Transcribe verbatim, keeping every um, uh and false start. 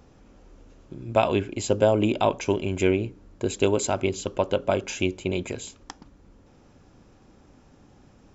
but with Isabelle Li out through injury the stalwarts are being supported by three teenagers